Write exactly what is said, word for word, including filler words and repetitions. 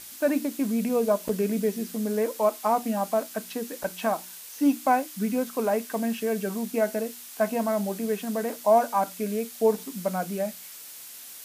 इस तरीके की वीडियोस आपको डेली बेसिस पे मिले और आप यहाँ पर अच्छे से अच्छा सीख पाए। वीडियोस को लाइक कमेंट शेयर जरूर किया करें ताकि हमारा मोटिवेशन बढ़े और आपके लिए कोर्स बना दिया है।